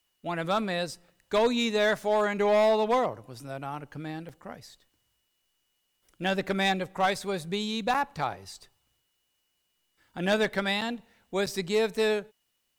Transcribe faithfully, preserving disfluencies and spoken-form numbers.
One of them is, go ye therefore into all the world. Was that not a command of Christ? Another command of Christ was, be ye baptized. Another command was to give to